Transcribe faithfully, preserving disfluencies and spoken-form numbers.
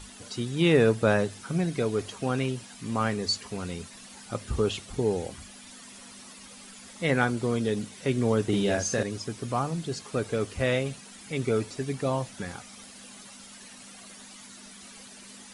to you, but I'm going to go with twenty minus twenty, a push-pull. And I'm going to ignore the uh, settings at the bottom, just click OK and go to the golf map.